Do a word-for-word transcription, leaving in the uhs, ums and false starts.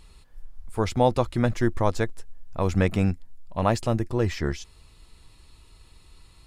For a small documentary project I was making on Icelandic glaciers.